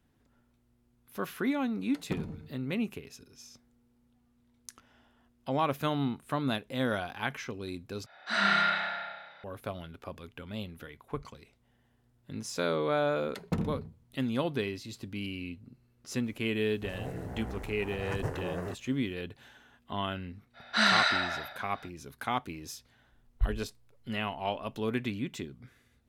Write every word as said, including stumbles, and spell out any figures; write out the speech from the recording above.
for free on YouTube in many cases. A lot of film from that era actually does or fell into public domain very quickly. And so uh, what in the old days used to be syndicated and duplicated and distributed on copies of copies of copies are just now all uploaded to YouTube.